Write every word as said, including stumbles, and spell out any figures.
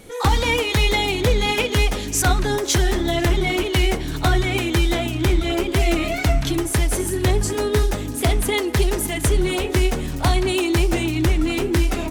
Aleyli leyli leyli, saldım çöllere leyli. Aleyli leyli leyli, kimsesiz Mecnun'um, sen sen kimsesi leyli.